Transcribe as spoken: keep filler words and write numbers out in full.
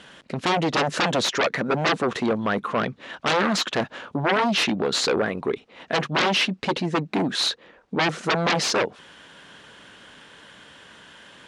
Confounded and thunderstruck at the novelty of my crime, I asked her why she was so angry, and why she pitied the goose rather than myself.